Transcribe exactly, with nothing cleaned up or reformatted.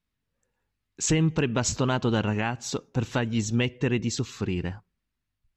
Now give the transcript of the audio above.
Sempre bastonato dal ragazzo per fargli smettere di soffrire.